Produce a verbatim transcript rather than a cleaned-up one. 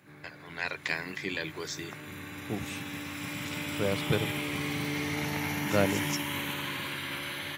Un arcángel, algo así. Uf, fue áspero. Dale.